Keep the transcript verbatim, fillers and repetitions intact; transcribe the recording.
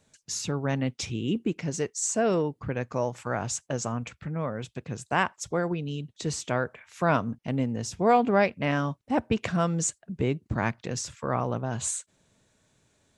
serenity, because it's so critical for us as entrepreneurs, because that's where we need to start from. And in this world right now, that becomes a big practice for all of us.